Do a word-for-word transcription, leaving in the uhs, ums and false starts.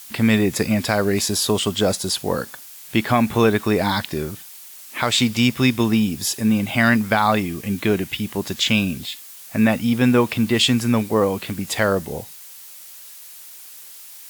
committed to anti-racist social justice work, become politically active, how she deeply believes in the inherent value and good of people to change, and that even though conditions in the world can be terrible,